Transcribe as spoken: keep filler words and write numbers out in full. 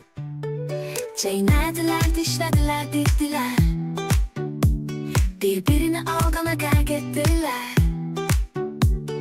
Çeynediler, dişlediler, diktiler, birbirini algana gel gettiler.